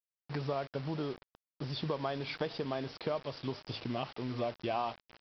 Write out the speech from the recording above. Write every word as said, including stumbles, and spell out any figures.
gesagt, da wurde sich über meine Schwäche meines Körpers lustig gemacht und gesagt, ja,